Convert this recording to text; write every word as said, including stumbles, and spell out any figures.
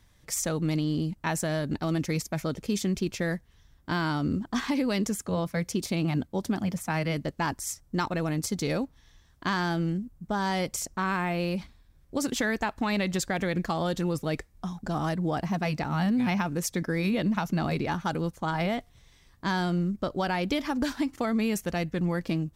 So many, as an elementary special education teacher, um, I went to school for teaching and ultimately decided that that's not what I wanted to do. Um, but I wasn't sure at that point. I just graduated college and was like, oh God, what have I done? I have this degree and have no idea how to apply it. Um, but what I did have going for me is that I'd been working